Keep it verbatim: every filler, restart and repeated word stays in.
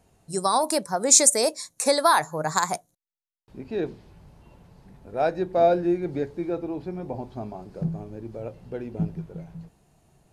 युवाओं के भविष्य से खिलवाड़ हो रहा है। देखिए, राज्यपाल जी के व्यक्तिगत रूप से मैं बहुत सम्मान करता हूँ, मेरी बड़ा, बड़ी बहन की तरह।